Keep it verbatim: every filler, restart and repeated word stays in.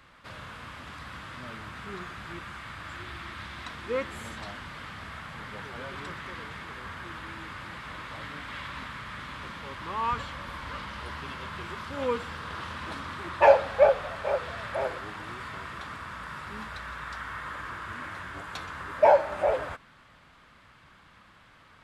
It's Marsch. Fuß.